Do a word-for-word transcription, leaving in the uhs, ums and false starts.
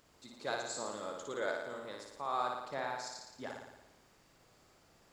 You can catch us on uh, Twitter at Thrown Hands Podcast. Yeah.